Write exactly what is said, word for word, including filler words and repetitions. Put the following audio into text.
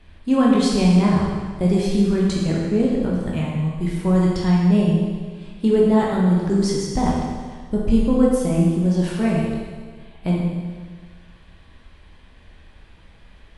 You understand now that if he were to get rid of the animal before the time named, he would not only lose his bet, but people would say he was afraid, and